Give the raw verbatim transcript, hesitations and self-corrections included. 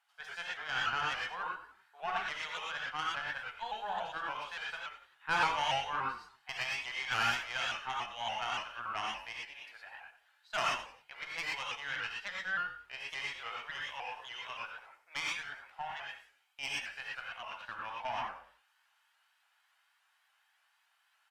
specifically on how they work. I want to give you a little bit of context of the overall turbo system, how it all works, and then give you an idea of how it's all about the ergonomic features of that. So, if we take a look here at the detector, it gives you a brief overview of the major components in the system of a turbo car.